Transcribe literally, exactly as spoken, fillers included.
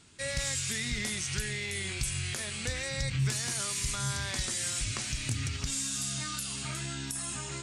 Take these dreams and make them mine.